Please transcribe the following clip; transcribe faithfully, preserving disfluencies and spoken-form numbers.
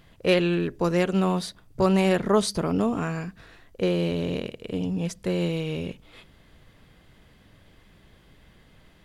el podernos poner rostro, ¿no? A, eh, en este